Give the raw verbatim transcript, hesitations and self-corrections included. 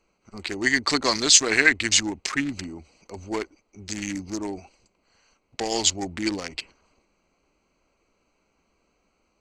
Okay, we can click on this right here. It gives you a preview of what the little balls will be like.